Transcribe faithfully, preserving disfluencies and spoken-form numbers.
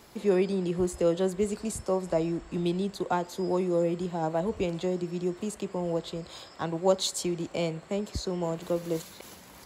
if you're already in the hostel, just basically stuff that you you may need to add to what you already have. I hope you enjoyed the video. Please keep on watching and watch till the end. Thank you so much. God bless.